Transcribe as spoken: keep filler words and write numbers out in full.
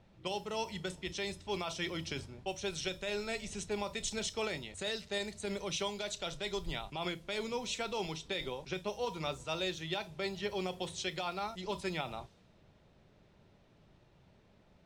Dobro i bezpieczeństwo naszej ojczyzny. Poprzez rzetelne i systematyczne szkolenie cel ten chcemy osiągać każdego dnia. Mamy pełną świadomość tego, że to od nas zależy, jak będzie ona postrzegana i oceniana.